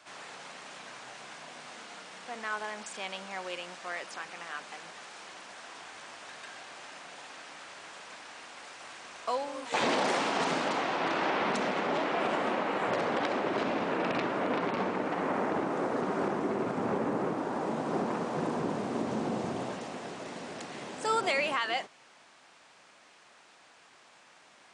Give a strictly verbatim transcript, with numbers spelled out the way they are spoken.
But now that I'm standing here waiting for it, it's not gonna happen. Oh shit. So there you have it.